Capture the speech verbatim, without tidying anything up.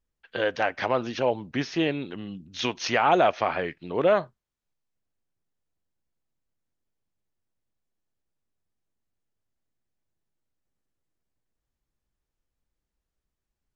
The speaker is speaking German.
Äh, da kann man sich auch ein bisschen ähm, sozialer verhalten, oder?